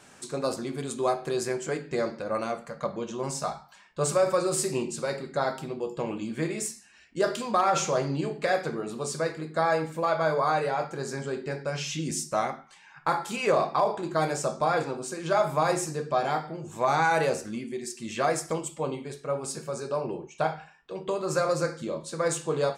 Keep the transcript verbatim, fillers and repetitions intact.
buscando as livres do A trezentos e oitenta, a aeronave que acabou de lançar. Então você vai fazer o seguinte, você vai clicar aqui no botão Liveries, e aqui embaixo, ó, em New Categories, você vai clicar em Fly-by-Wire A trezentos e oitenta X, tá? Aqui, ó, ao clicar nessa página, você já vai se deparar com várias liveries que já estão disponíveis para você fazer download, tá? Então todas elas aqui, ó, você vai escolher a